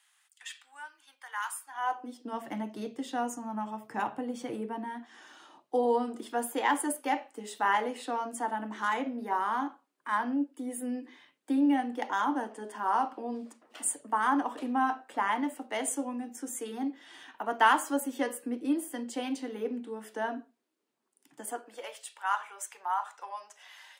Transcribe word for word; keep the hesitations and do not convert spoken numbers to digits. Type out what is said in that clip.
Spuren hinterlassen hat, nicht nur auf energetischer, sondern auch auf körperlicher Ebene. Und ich war sehr, sehr skeptisch, weil ich schon seit einem halben Jahr an diesen Dingen gearbeitet habe und es waren auch immer kleine Verbesserungen zu sehen. Aber das, was ich jetzt mit Instant Change erleben durfte, das hat mich echt sprachlos gemacht. Und